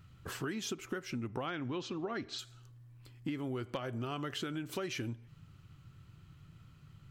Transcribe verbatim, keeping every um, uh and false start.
Free subscription to Brian Wilson Writes. Even with Bidenomics and inflation,